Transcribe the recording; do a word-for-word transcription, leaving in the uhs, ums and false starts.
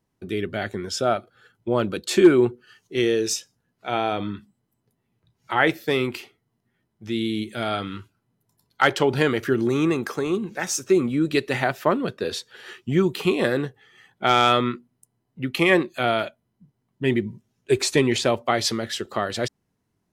data backing this up, one. But two is um, I think the um, I told him, if you're lean and clean, that's the thing. You get to have fun with this. You can um, you can uh, maybe extend yourself by some extra cars. I